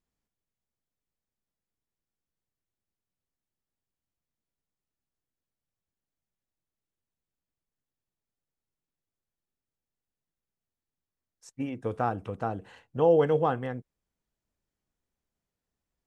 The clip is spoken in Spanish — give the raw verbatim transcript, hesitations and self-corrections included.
Sí, total, total. No, bueno, Juan, me,